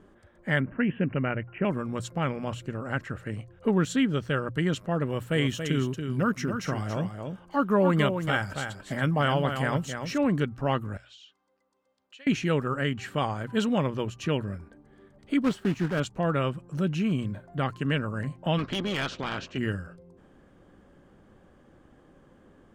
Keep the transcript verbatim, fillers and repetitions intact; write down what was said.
and pre-symptomatic children with spinal muscular atrophy who receive the therapy as part of a phase, a phase two nurture, nurture trial, trial are growing, are growing up, fast, up fast and, by and all by accounts, accounts, showing good progress. Chase Yoder, age five, is one of those children. He was featured as part of The Gene documentary on P B S last year.